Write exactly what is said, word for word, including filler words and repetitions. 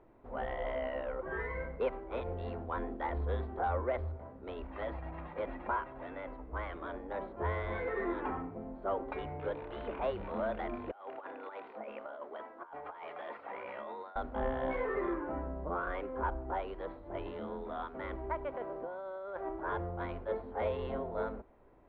Well, if anyone dashes to risk me fist, it's pop and it's wham, understand? So keep good behavior, that's your one lifesaver with Popeye the Sailor Man. I'm Popeye the Sailor Man, Popeye the Sailor Man.